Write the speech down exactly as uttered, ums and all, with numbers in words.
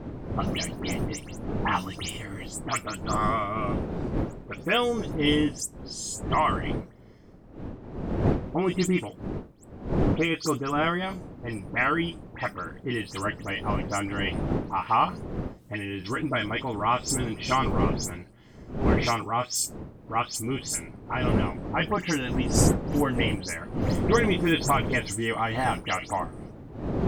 Understanding alligators. Da, da, da. The film is starring only two people, Kaya Scodelario and Barry Pepper. It is directed by Alexandre Aja, and it is written by Michael Rossman and Sean Rossman, or Sean Ross Rasmussen. I don't know. I butchered at least four names there. Joining me for this podcast review, I have Josh Parr.